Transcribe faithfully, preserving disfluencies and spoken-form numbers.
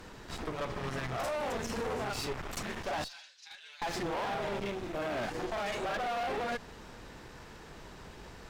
시동과 동생. 어, 시동과. 자, 다시고. 네.